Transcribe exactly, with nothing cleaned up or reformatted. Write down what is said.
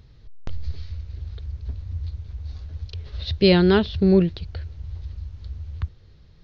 шпионаж мультик